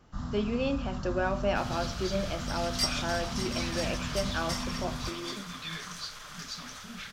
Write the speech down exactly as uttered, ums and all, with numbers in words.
The union have the welfare of our students as our top priority and will extend our support to you.